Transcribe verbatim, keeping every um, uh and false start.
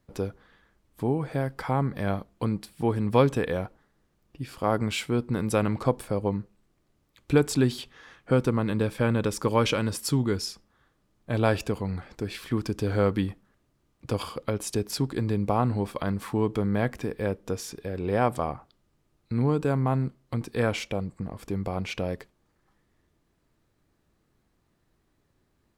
Woher kam er und wohin wollte er? Die Fragen schwirrten in seinem Kopf herum. Plötzlich hörte man in der Ferne das Geräusch eines Zuges. Erleichterung durchflutete Herbie. Doch als der Zug in den Bahnhof einfuhr, bemerkte er, dass er leer war. Nur der Mann und er standen auf dem Bahnsteig.